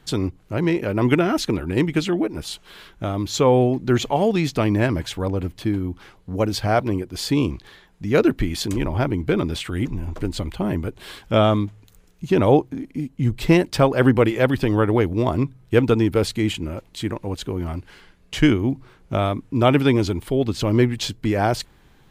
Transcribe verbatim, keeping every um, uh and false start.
and I may, and I'm going to ask them their name because they're a witness. Um, so there's all these dynamics relative to what is happening at the scene. The other piece, and, you know, having been on the street, and it's been some time, but, um, you know, you can't tell everybody everything right away. One, you haven't done the investigation, uh, so you don't know what's going on. Two, um, not everything is unfolded, so I maybe just be asked,